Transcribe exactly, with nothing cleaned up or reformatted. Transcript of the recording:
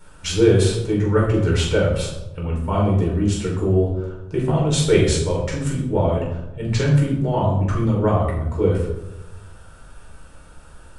To this, they directed their steps, and when finally they reached their goal, they found a space about two feet wide and ten feet long between the rock and the cliff.